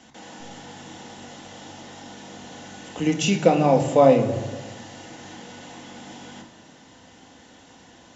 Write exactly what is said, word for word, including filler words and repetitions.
включи канал файв